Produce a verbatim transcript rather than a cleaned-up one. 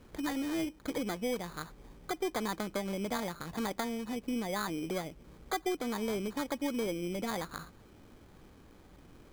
ทำไมไม่ให้คนอื่นมาพูดอะคะก็พูดกันมาตรงๆเลยไม่ได้หรอคะทำไมต้องให้พี่มาย่าอย่างนี้ด้วยก็พูดตรงนั้นเลยไม่ชอบก็พูดเลยอย่างนี้ไม่ได้หรอคะ